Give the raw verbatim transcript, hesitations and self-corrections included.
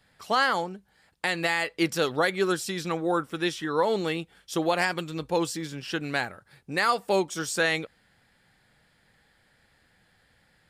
clown and that it's a regular season award for this year only, so what happens in the postseason shouldn't matter. Now folks are saying,